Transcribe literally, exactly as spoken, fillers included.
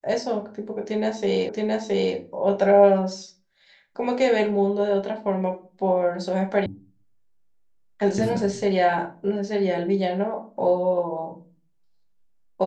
eso, tipo que tiene así, tiene así otros, como que ve el mundo de otra forma por sus experiencias. Entonces no sé si Exacto. sería, no sé si sería el villano o,